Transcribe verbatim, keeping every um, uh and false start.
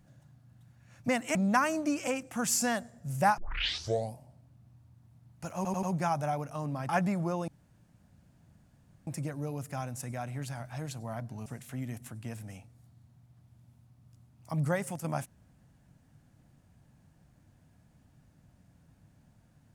Man, it's ninety-eight percent that wrong. But oh, oh God, that I would own my, I'd be willing to get real with God and say, God, here's how, here's where I blew it for you to forgive me. I'm grateful to my